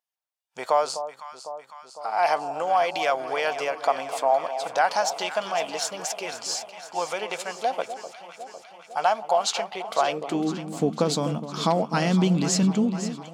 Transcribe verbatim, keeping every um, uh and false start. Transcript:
because I have no idea where they are coming from. So that has taken my listening skills to a very different level. And I'm constantly trying to focus on how I am being listened to